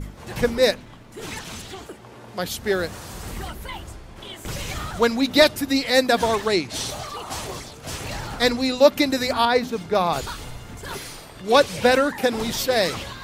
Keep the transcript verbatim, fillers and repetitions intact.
commit my spirit. When we get to the end of our race and we look into the eyes of God, what better can we say